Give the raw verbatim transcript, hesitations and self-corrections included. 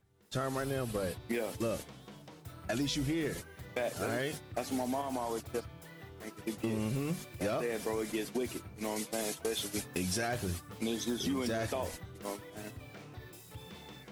term right now, but yeah, look, at least you here. Fact, all right. That's what my mom always said. Mm-hmm. Yeah, said, bro, it gets wicked. You know what I'm saying? Especially exactly. And it's just you exactly. and your thoughts. You know what I'm saying?